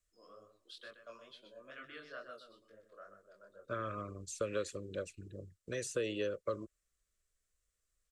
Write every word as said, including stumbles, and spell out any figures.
उस टाइप का नहीं सुना, मेलोडियस ज्यादा सुनते हैं, पुराना गाना ज्यादा। हाँ हाँ, समझा समझा समझा। नहीं सही है। और